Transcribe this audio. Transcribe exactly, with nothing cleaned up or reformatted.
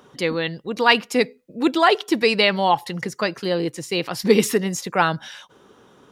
doing, would like to would like to be there more often, because quite clearly it's a safer space than Instagram.